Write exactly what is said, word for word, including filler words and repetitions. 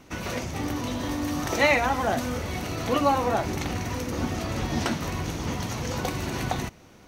ஏய் வரக்கூடாது, உள்ள வரக்கூடாது.